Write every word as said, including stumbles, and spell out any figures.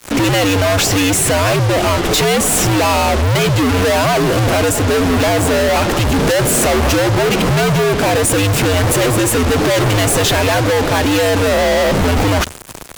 Vinerii noștri să aibă acces la mediul real în care se derulează activități sau joburi, mediul care să influențeze, să-i determine să-și aleagă o carieră în cunoștință.